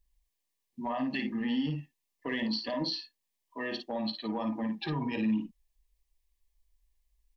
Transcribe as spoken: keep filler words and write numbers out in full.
one degree, for instance, corresponds to one point two millimeters.